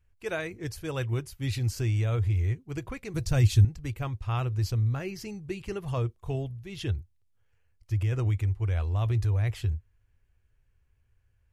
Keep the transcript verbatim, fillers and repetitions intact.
G'day, it's Phil Edwards, Vision C E O here, with a quick invitation to become part of this amazing beacon of hope called Vision. Together we can put our love into action